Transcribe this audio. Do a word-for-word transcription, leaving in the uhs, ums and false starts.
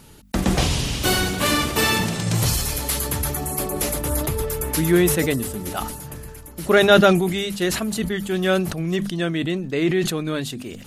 브이오에이 세계뉴스입니다. 우크라이나 당국이 제삼십일 주년 독립기념일인 내일을 전후한 시기